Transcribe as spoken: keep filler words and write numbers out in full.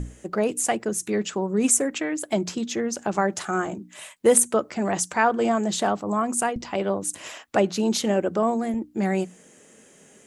the great psychospiritual researchers and teachers of our time. This book can rest proudly on the shelf alongside titles by Jean Shinoda Bolen, Mary